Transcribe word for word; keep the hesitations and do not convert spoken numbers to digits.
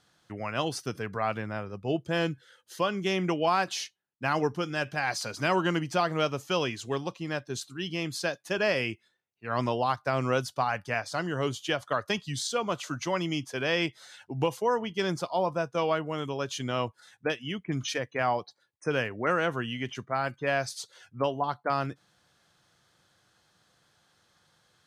Everyone else that they brought in out of the bullpen. Fun game to watch. Now we're putting that past us. Now we're going to be talking about the Phillies. We're looking at this three-game set today here on the Lockdown Reds podcast. I'm your host, Jeff Garr. Thank you so much for joining me today. Before we get into all of that, though, I wanted to let you know that you can check out today, wherever you get your podcasts, the Locked On